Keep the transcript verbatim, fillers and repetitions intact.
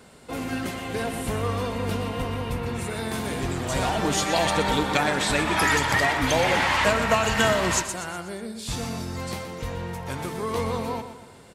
Almost lost it. Luke Dyer saved it against Dalton Bowling. Everybody knows.